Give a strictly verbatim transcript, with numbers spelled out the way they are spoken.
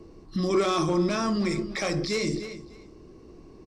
muraho namwe kage